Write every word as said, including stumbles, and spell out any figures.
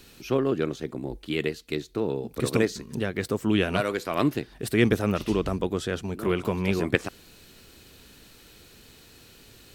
solo. Yo no sé cómo quieres que esto progrese. Que esto, ya, que esto fluya, ¿no? Claro, que esto avance. Estoy empezando, Arturo, tampoco seas muy cruel no, conmigo.